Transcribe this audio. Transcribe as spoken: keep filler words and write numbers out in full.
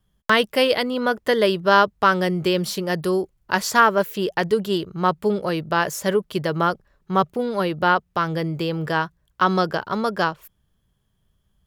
ꯃꯥꯏꯀꯩ ꯑꯅꯤꯃꯛꯇ ꯂꯩꯕ ꯄꯥꯡꯉꯟꯗꯦꯝꯁꯤꯡ ꯑꯗꯨ ꯑꯁꯥꯕ ꯐꯤ ꯑꯗꯨꯒꯤ ꯃꯄꯨꯡ ꯑꯣꯏꯕ ꯁꯔꯨꯛꯀꯤꯗꯃꯛ ꯃꯄꯨꯡ ꯑꯣꯏꯕ ꯄꯥꯡꯉꯟꯗꯦꯝꯒ ꯑꯃꯒ ꯑꯃꯒ